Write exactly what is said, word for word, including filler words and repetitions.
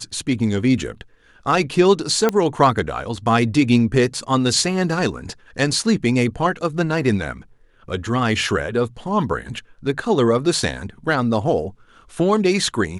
Speaking of Egypt, I killed several crocodiles by digging pits on the sand island and sleeping a part of the night in them. A dry shred of palm branch, the color of the sand, round the hole, formed a screen